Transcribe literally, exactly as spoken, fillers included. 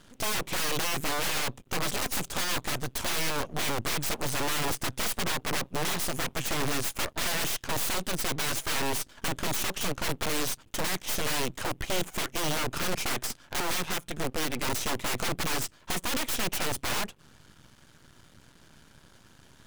Dale Kerr leaving Europe, there was lots of talk at the time when Brexit was announced that this would open up massive opportunities for Irish consultancy-based firms and construction companies to actually compete for E U contracts and not have to compete against U K companies. Has that actually transpired?